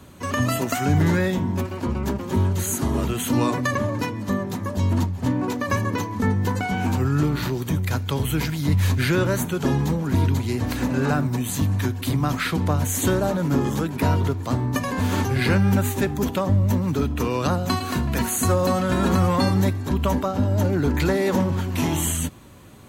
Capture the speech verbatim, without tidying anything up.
Sauf les muets, ça va de soi. Le jour du quatorze juillet, je reste dans mon lit douillet. La musique qui marche au pas, cela ne me regarde pas. Je ne fais pourtant de tort à personne en n'écoutant pas le clairon qui